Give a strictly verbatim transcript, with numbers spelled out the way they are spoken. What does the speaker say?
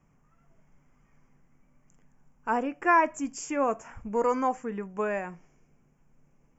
а река течет бурунов и любэ